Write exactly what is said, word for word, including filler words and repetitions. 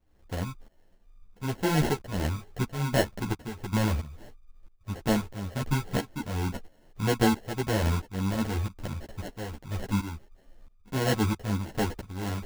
Then, in the fullness of time, they came back to the cliff of Mellahams, and spent a happy, sexy age in their both headed errands when Nigel had passed his first western youth, wherever he turned his face to the world.